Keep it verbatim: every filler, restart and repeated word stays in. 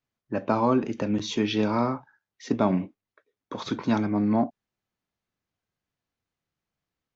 La parole est à Monsieur Gérard Sebaoun, pour soutenir l'amendement.